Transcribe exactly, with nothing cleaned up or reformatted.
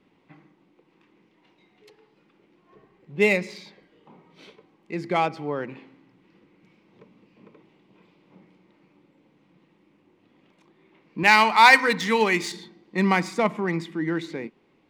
This is God's word. Now I rejoice in my sufferings for your sake,